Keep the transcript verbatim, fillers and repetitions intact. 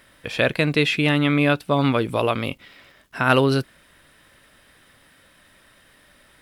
a serkentés hiánya miatt van, vagy valami hálózat